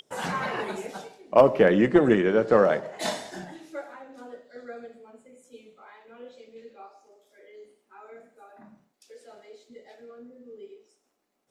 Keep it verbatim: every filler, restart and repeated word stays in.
Okay, you can read it. That's all right. For I am not, or Romans one sixteen, for I am not ashamed of the gospel, for it is the power of God for salvation to everyone who believes,